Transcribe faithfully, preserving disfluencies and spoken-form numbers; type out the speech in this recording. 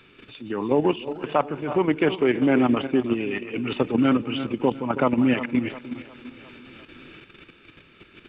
γεωλόγος. Θα απευθυνθούμε και στο ΙΓΜΕ να μας στείλει εμπεριστατωμένο περιστατικό που να κάνω μία εκτίμηση